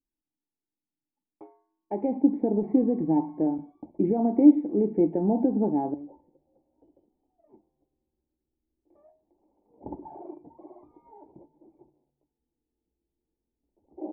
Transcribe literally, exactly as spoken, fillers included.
Aquesta observació és exacta, i jo mateix l'he feta moltes vegades.